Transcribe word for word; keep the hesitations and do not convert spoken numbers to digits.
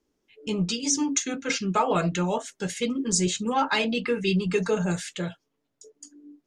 In diesem typischen Bauerndorf befinden sich nur einige wenige Gehöfte.